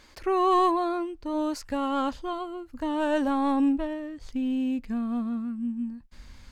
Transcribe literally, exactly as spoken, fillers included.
Troantos gallaf galam besigan.